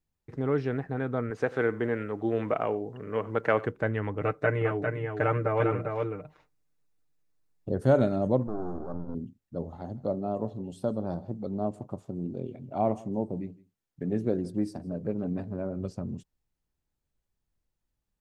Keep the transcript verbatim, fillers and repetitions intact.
التكنولوجيا ان احنا نقدر نسافر بين النجوم بقى ونروح بكواكب تانية ومجرات تانية والكلام ده ولا ده ولا لا؟ هي فعلا انا برضو يعني لو هحب ان انا اروح للمستقبل هحب ان انا افكر في ال- يعني اعرف النقطه دي. بالنسبه للسبيس احنا قدرنا ان احنا نعمل مثلا